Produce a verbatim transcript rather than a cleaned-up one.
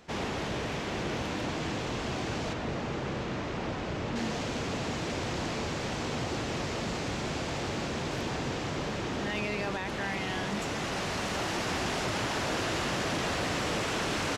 And I gotta go back around.